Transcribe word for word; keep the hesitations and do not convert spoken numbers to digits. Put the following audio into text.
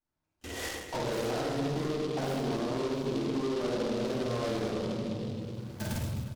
Operalmente ha filmado un película de la niña de Nueva York.